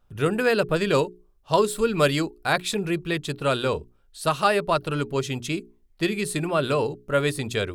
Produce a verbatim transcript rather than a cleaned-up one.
రెండువేల పదిలో హౌస్ఫుల్ మరియు యాక్షన్ రీప్లే చిత్రాల్లో సహాయ పాత్రలు పోషించి తిరిగి సినిమాల్లో ప్రవేశించారు.